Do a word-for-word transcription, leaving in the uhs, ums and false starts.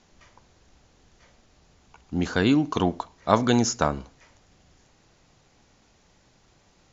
михаил круг афганистан